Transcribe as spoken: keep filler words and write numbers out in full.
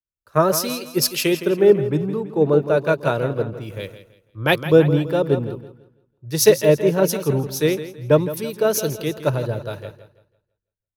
खाँसी इस क्षेत्र में बिंदु कोमलता का कारण बनती है, मैकबर्नी का बिंदु, जिसे ऐतिहासिक रूप से डंफी का संकेत कहा जाता है।